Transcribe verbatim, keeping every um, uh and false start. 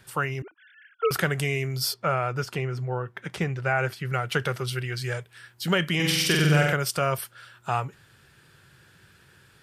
frame, those kind of games. Uh, this game is more akin to that if you've not checked out those videos yet. So you might be interested in that kind of stuff. Um,